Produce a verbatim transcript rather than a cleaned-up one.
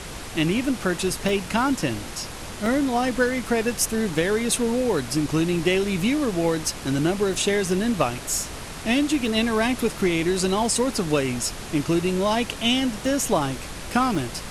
and even purchase paid content. Earn library credits through various rewards, including daily view rewards and the number of shares and invites. And you can interact with creators in all sorts of ways, including like and dislike, comment,